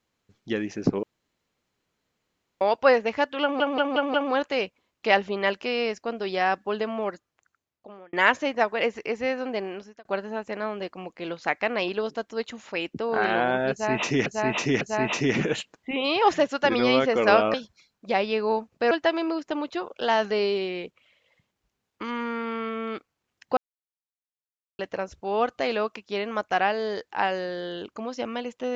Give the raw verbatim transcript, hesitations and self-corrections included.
Ya dices, oh, Oh, pues deja tú la, mu- la mu- la mu- la muerte, que al final que es cuando ya Voldemort como nace, ¿te acuer- Ese, ese es donde, no sé si te acuerdas de esa escena donde como que lo sacan ahí, luego está todo hecho feto y luego ah, sí, empieza, sí, sí, sí, sí, sí, sí, o sea, eso sí, también ya no me dices, ok, acordaba. ya llegó. Pero él también me gusta mucho la de, mm, le transporta y luego que quieren matar al, al, ¿cómo se llama el este?